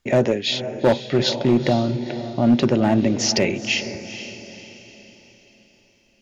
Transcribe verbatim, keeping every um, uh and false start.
The others walked briskly down onto the landing stage.